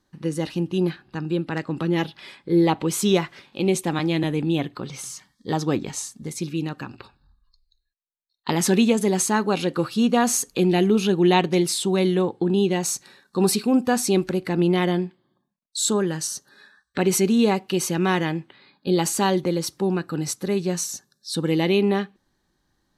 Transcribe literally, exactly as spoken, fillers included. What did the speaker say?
desde Argentina, también para acompañar la poesía en esta mañana de miércoles. Las huellas, de Silvina Ocampo. A las orillas de las aguas recogidas, en la luz regular del suelo unidas, como si juntas siempre caminaran, solas, parecería que se amaran, en la sal de la espuma con estrellas, sobre la arena,